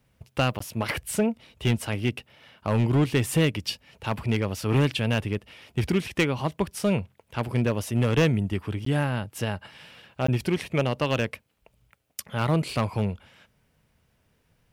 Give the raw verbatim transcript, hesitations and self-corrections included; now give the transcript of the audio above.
та бас магтсан тийм цагийг өнгөрүүлээсэ гэж та бүхнийгээ бас уриалж байна. Тэгээд нэвтрүүлэгтэйгээ холбогдсон та бүхэндээ бас энэ орой мэндийг хүргье. За нэвтрүүлэгт маань одоогоор яг арван долоон хүн